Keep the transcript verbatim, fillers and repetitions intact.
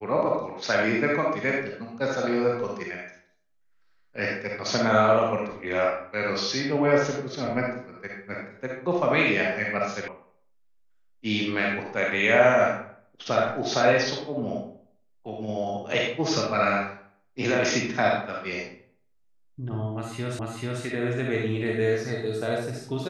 Europa, por salir del continente. Nunca he salido del continente. Este, no se me ha dado la oportunidad, pero sí lo voy a hacer próximamente. Tengo familia en Barcelona y me gustaría usar, usar eso como, como excusa para ir a visitar también. No, sí o sí, sí o sí debes de venir, debes de usar esa excusa